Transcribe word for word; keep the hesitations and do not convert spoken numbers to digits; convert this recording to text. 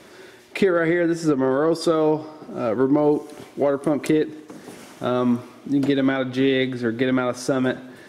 Kit right here, this is a Moroso uh, remote water pump kit. Um, you can get them out of Jigs or get them out of Summit.